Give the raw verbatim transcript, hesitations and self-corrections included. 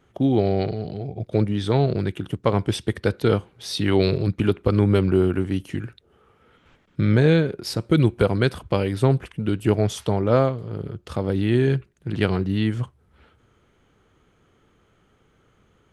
Du coup, en, en conduisant, on est quelque part un peu spectateur si on, on ne pilote pas nous-mêmes le, le véhicule. Mais ça peut nous permettre, par exemple, de, durant ce temps-là, euh, travailler, lire un livre.